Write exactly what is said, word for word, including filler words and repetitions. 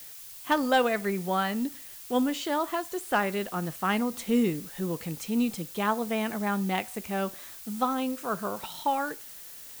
Hello, everyone. Well, Michelle has decided on the final two who will continue to gallivant around Mexico, vying for her heart.